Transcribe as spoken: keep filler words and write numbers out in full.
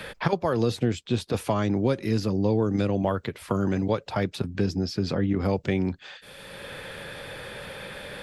help our listeners just define what is a lower middle market firm and what types of businesses are you helping